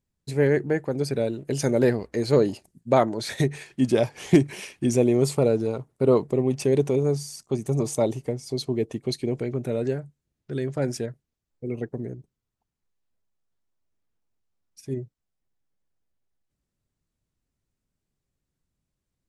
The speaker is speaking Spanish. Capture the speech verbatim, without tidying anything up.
Ve, ve, ve cuándo será el, el San Alejo. Es hoy. Vamos. Y ya. Y salimos para allá. Pero, pero muy chévere todas esas cositas nostálgicas, esos jugueticos que uno puede encontrar allá de la infancia. Te los recomiendo. Sí.